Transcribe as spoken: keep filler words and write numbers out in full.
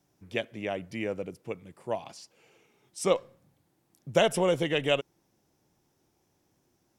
get the idea that it's putting across. So that's what I think I got